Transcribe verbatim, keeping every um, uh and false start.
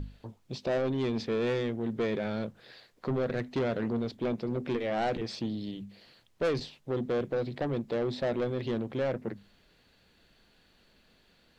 estadounidense de volver a como reactivar algunas plantas nucleares y pues volver básicamente a usar la energía nuclear, porque